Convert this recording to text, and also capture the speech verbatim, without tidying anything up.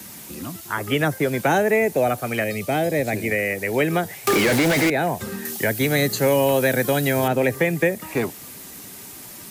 ¿no? Aquí nació mi padre, toda la familia de mi padre, de aquí sí. de, de Huelma, y yo aquí me he criado. Yo aquí me he hecho de retoño adolescente. Qué